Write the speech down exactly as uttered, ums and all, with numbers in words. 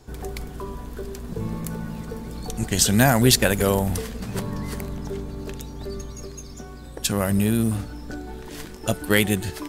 Okay, so now we just gotta go to our new upgraded